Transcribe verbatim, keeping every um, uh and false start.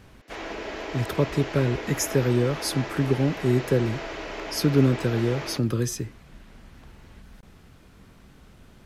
Les trois tépales extérieurs sont plus grands et étalés, ceux de l'intérieur sont dressés.